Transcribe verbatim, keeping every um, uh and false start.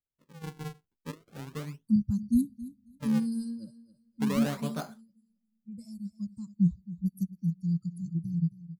Tempatnya eh, di daerah kota. Di daerah kota. Nah, dekat lah kalau kakak di daerah